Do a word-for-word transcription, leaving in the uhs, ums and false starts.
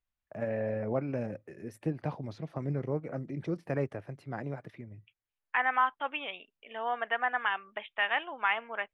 آه ولا ستيل تاخد مصروفها من الراجل؟ أم- انت قلت ثلاثة، فانت مع انهي واحدة فيهم يعني؟ انا مع الطبيعي، اللي هو ما دام انا مع بشتغل ومعايا مرتب